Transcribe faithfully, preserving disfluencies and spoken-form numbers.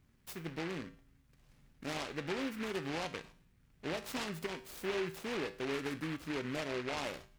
to the balloon. Now, the balloon's made of rubber. Electrons don't flow through it the way they do through a metal wire.